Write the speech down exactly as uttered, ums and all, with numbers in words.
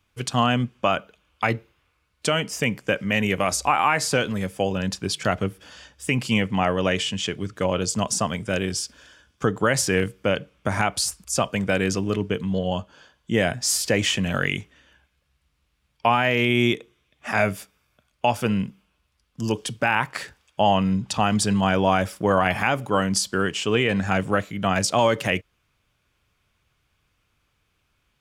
over time, but I don't think that many of us, I, I certainly have fallen into this trap of thinking of my relationship with God as not something that is progressive, but perhaps something that is a little bit more, yeah, stationary. I have often looked back on times in my life where I have grown spiritually and have recognized, oh, okay,